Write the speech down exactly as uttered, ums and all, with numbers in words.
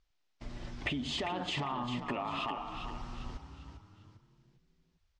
Pisyacha Graha.